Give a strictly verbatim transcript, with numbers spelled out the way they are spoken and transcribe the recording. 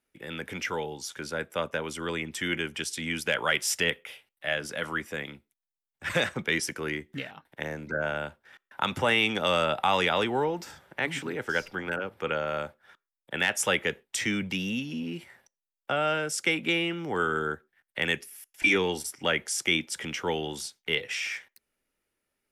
and the controls because I thought that was really intuitive just to use that right stick as everything, basically. Yeah. And uh, I'm playing uh, OlliOlli World, actually. I forgot to bring that up, but uh, and that's like a two D uh, skate game where, and it feels like Skate's controls ish.